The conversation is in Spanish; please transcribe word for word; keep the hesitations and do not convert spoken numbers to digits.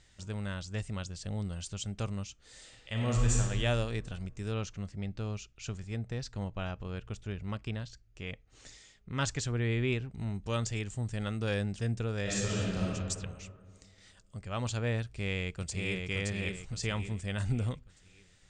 de unas décimas de segundo en estos entornos, hemos desarrollado y transmitido los conocimientos suficientes como para poder construir máquinas que, más que sobrevivir, puedan seguir funcionando dentro de estos entornos extremos. Aunque vamos a ver que conseguir que, que conseguir, sigan conseguir, funcionando